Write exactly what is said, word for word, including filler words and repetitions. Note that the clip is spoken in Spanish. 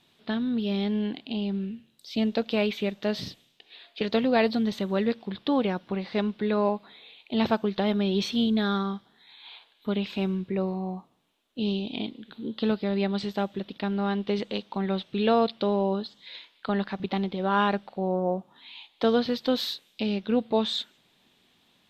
También eh, siento que hay ciertas, ciertos lugares donde se vuelve cultura, por ejemplo, en la Facultad de Medicina, por ejemplo, eh, que lo que habíamos estado platicando antes eh, con los pilotos, con los capitanes de barco, todos estos eh, grupos